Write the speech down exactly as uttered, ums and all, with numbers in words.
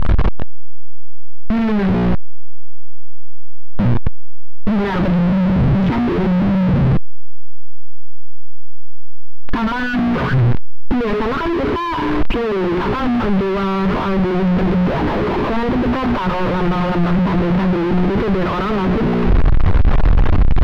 biasanya kan kita pilih apa penjual soal diri begitu ya, nanti kita taruh lambang-lambang sambil-sambil gitu biar orang nanti